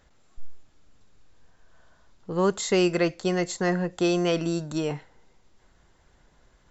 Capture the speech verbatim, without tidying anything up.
лучшие игроки ночной хоккейной лиги